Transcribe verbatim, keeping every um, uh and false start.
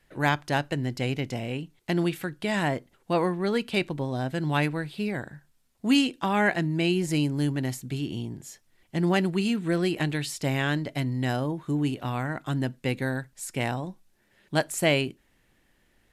wrapped up in the day-to-day, and we forget what we're really capable of and why we're here. We are amazing luminous beings, and when we really understand and know who we are on the bigger scale, let's say